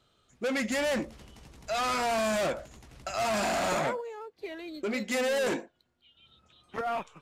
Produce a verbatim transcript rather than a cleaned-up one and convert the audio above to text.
Let me get in! Ah! Ah! Why are we all killing each other? Let me get in! Bro!